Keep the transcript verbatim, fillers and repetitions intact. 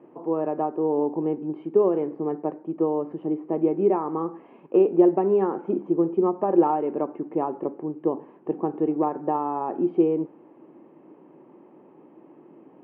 Dopo era dato come vincitore, insomma, il Partito Socialista di Edi Rama, e di Albania sì, si continua a parlare, però più che altro appunto per quanto riguarda i centri.